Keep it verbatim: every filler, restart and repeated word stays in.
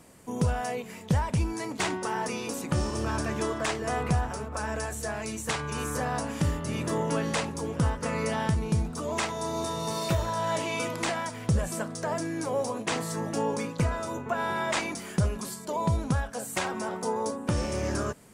Buhay, laging nandiyan pa rin. Siguro nga kayo talaga ang para sa isa't isa. Di ko alam kung kakayanin ko. Kahit na nasaktan mo ang puso ko, ikaw pa rin ang gustong makasama ko.